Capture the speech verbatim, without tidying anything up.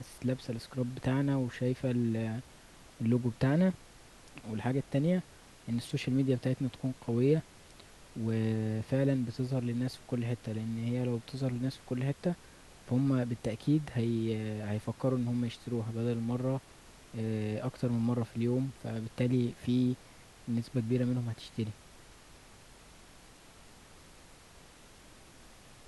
لابسه السكراب بتاعنا وشايفه اللوجو بتاعنا. والحاجه التانية ان السوشيال ميديا بتاعتنا تكون قويه وفعلا بتظهر للناس في كل حته، لان هي لو بتظهر للناس في كل حته فهم بالتاكيد هي هيفكروا ان هم يشتروها بدل مره اكتر من مره في اليوم، فبالتالي في نسبه كبيره منهم هتشتري.